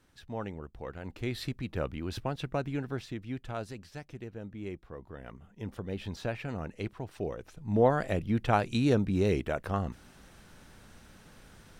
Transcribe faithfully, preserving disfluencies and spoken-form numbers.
This morning report on K C P W is sponsored by the University of Utah's Executive M B A program. Information session on April fourth. More at utah e m b a dot com.